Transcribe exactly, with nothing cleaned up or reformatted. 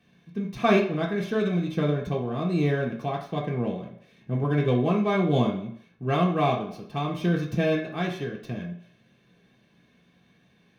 Keep them tight. We're not going to share them with each other until we're on the air and the clock's fucking rolling. And we're going to go one by one, round robin. So Tom shares a ten, I share a ten.